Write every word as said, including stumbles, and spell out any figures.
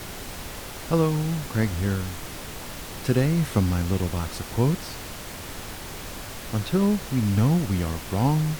Hello, Craig here. Today, from my little box of quotes, until we know we are wrong,